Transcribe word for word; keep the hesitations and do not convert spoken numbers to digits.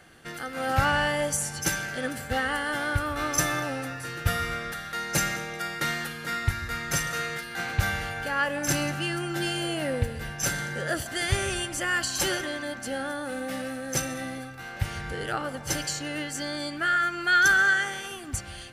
I'm lost and I'm found. Got a rearview mirror of things I shouldn't have done, but all the pictures in my mind